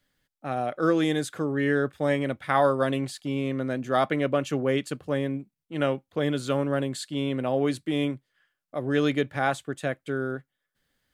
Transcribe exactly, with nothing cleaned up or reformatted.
uh, early in his career, playing in a power running scheme and then dropping a bunch of weight to play in, you know, playing a zone running scheme and always being a really good pass protector.